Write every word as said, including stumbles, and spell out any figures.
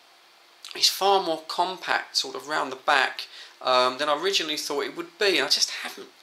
it's far more compact sort of round the back um, than I originally thought it would be, and I just haven't